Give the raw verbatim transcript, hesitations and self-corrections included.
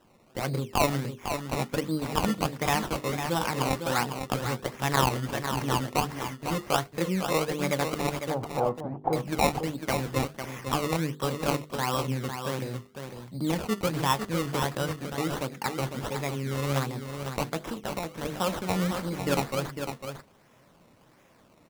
On, on, první lampa, která se použila a nalepila, takže takzvaná lumpená lampa, vznikla v první polovině devatenáctého století jezdívací touzy a umění portrou královny Viktorii. Dnes je to vzácný uživatelský kousek a to se zaní milionem. Opět si to vychalšovaný do rokost.